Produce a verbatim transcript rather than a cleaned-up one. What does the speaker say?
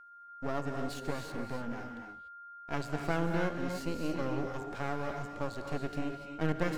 rather than stress and burnout. As the founder and C E O of Power of Positivity and a best